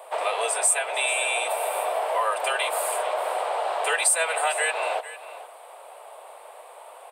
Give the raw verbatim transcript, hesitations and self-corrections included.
what was it, seventy or thirty, thirty-seven hundred and